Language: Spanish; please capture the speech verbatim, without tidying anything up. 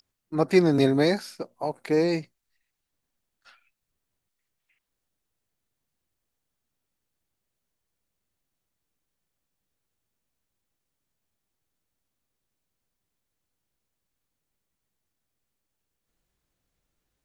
No tiene ni el mes. Ok.